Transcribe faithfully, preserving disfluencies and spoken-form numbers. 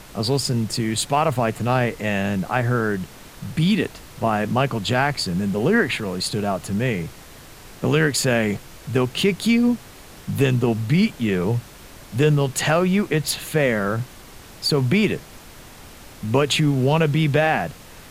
I was listening to Spotify tonight, and I heard Beat It by Michael Jackson, and the lyrics really stood out to me. The lyrics say, they'll kick you, then they'll beat you, then they'll tell you it's fair, so beat it. But you want to be bad.